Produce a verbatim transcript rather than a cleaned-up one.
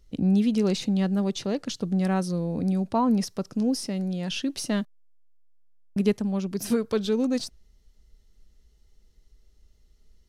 Не видела еще ни одного человека, чтобы ни разу не упал, не споткнулся, не ошибся. Где-то, может быть, свою поджелудочную.